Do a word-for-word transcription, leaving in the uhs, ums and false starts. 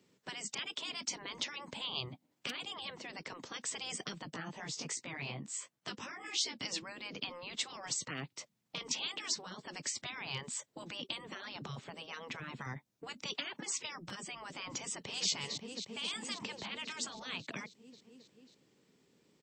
but is dedicated to mentoring Payne, guiding him through the complexities of the Bathurst experience. The partnership is rooted in mutual respect, and Tander's wealth of experience will be invaluable for the young driver. With the atmosphere buzzing with anticipation, fans and competitors alike are